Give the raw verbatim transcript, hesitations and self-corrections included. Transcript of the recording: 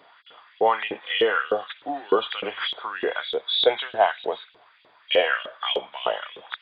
Born in Air, Ur studied his career as a center half with Air Albanian.